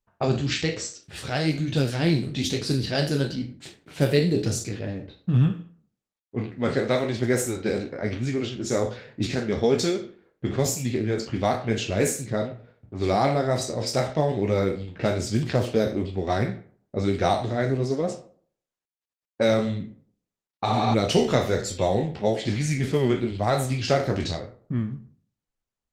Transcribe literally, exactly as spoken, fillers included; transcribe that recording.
Aber du steckst freie Güter rein und die steckst du nicht rein, sondern die verwendet das Gerät. Mhm. Und man kann, darf auch nicht vergessen, der, ein riesiger Unterschied ist ja auch, ich kann mir heute für Kosten, die ich mir als Privatmensch leisten kann, eine Solaranlage aufs, aufs Dach bauen oder ein kleines Windkraftwerk irgendwo rein, also in den Garten rein oder sowas. Ähm, aber um ein Atomkraftwerk zu bauen, brauche ich eine riesige Firma mit einem wahnsinnigen Startkapital. Mhm.